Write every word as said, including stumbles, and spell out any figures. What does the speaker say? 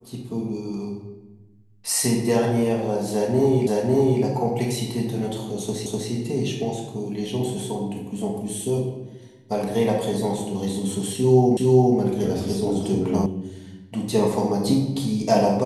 petit peu le- ces dernières années, années, la complexité de notre soci- société. Et je pense que les gens se sentent de plus en plus seuls, malgré la présence de réseaux sociaux, malgré la présence de plein d'outils informatiques qui, à la